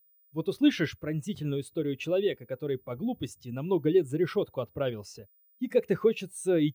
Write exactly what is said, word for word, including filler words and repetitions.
Вот услышишь пронзительную историю человека, который по глупости на много лет за решетку отправился, и как-то хочется идти